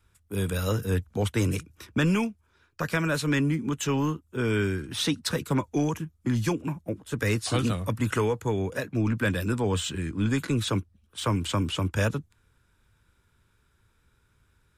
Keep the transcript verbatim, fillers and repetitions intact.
øh, været øh, vores D N A. Men nu, der kan man altså med en ny metode øh, se tre komma otte millioner år tilbage i tiden og blive klogere på alt muligt, blandt andet vores øh, udvikling som, som, som, som patter.